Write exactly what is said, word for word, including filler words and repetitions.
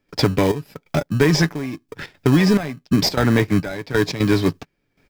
to both. Uh, basically, the reason I started making dietary changes with